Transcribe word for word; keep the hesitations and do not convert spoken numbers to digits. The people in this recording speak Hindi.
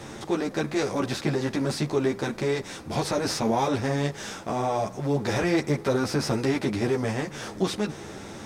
को लेकर के और जिसकी लेजिटिमेसी को लेकर के बहुत सारे सवाल हैं, आ, वो गहरे एक तरह से संदेह के घेरे में हैं। उसमें